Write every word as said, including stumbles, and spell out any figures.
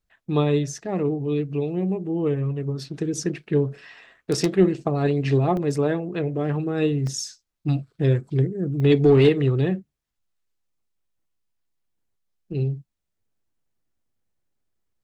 Mas, cara, o Leblon é uma boa, é um negócio interessante, porque eu, eu sempre ouvi falarem de lá, mas lá é um, é um bairro mais, hum, é, como é- meio boêmio, né? Hum,